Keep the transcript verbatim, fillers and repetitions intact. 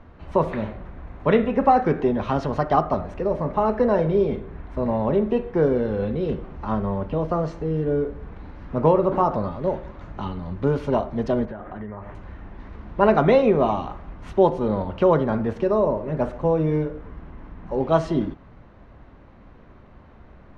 そうですね、オリンピックパークっていう話もさっきあったんですけど、そのパーク内にそのオリンピックにあの協賛している、まあ、ゴールドパートナー の, あのブースがめちゃめちゃあります。まあ、なんかメインはスポーツの競技なんですけど、なんかこういうおかしい